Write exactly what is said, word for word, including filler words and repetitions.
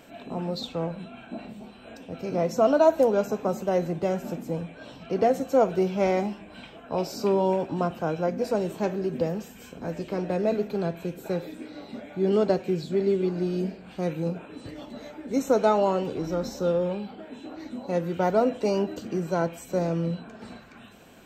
almost raw. Okay guys, so another thing we also consider is the density. The density of the hair also matters. Like this one is heavily dense, as you can by me looking at it itself, you know that it's really really heavy. This other one is also heavy, but I don't think is at um